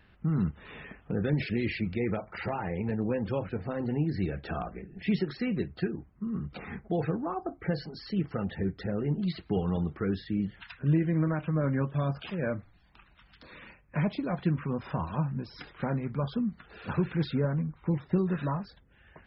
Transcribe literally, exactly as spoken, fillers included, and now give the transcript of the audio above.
Hmm. Well, eventually she gave up trying and went off to find an easier target. She succeeded, too. Hmm. Bought a rather pleasant seafront hotel in Eastbourne on the proceeds. Leaving the matrimonial path clear. Had she loved him from afar, Miss Franny Blossom? A hopeless yearning, fulfilled at last?